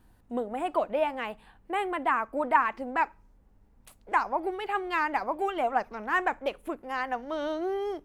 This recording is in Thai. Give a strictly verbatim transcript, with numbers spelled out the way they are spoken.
มึงไม่ให้กดได้ยังไงแม่งมาด่ากูด่าถึงแบบด่าว่ากูไม่ทำงานด่าว่ากูเหลวไหลต่อหน้าแบบเด็กฝึกงานนะมึง